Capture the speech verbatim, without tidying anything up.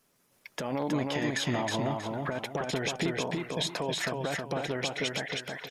Donald McCaig's novel, Rhett Butler's People, is told from Rhett Butler's perspective.